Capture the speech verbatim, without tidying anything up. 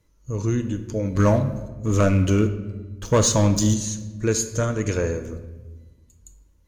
Rue du Pont Blanc, vingt-deux, trois cent dix Plestin-les-Grèves